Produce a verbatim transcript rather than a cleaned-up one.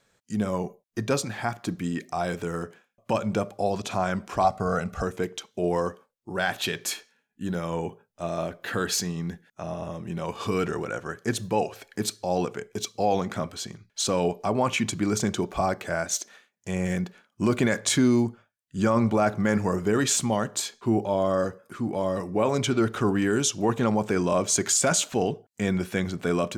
you know, it doesn't have to be either buttoned up all the time, proper and perfect, or ratchet, you know, uh, cursing, um, you know, hood or whatever. It's both. It's all of it. It's all encompassing. So I want you to be listening to a podcast and looking at two young Black men who are very smart, who are who are well into their careers, working on what they love, successful in the things that they love to